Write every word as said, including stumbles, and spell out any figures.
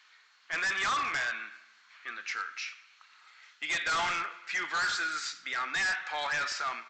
And then young men in the church. You get down a few verses beyond that, Paul has some